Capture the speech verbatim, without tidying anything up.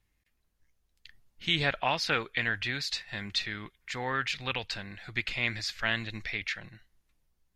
He had also introduced him to George Lyttelton, who became his friend and patron.